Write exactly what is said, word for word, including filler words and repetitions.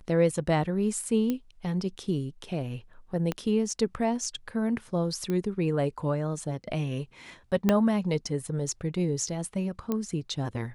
There is a battery C and a key K. When the key is depressed, current flows through the relay coils at A, but no magnetism is produced as they oppose each other.